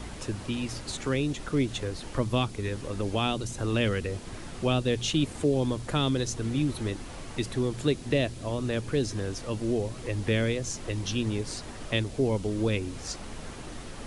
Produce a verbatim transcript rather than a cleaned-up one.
to these strange creatures, provocative of the wildest hilarity, while their chief form of commonest amusement is to inflict death on their prisoners of war in various ingenious and horrible ways.